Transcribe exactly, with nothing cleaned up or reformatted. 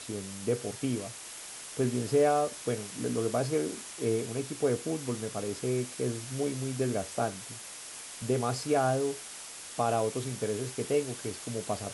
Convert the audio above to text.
deportiva, pues bien sea, bueno, lo que pasa es que eh, un equipo de fútbol me parece que es muy muy desgastante, demasiado para otros intereses que tengo, que es como pasar